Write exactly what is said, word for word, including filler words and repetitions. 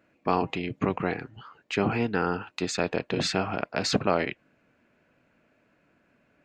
bounty program, Johanna decided to sell her exploit.